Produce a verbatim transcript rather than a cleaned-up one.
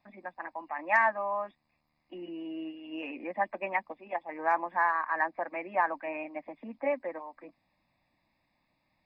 si no están acompañados, y esas pequeñas cosillas. Ayudamos a, a la enfermería a lo que necesite, pero que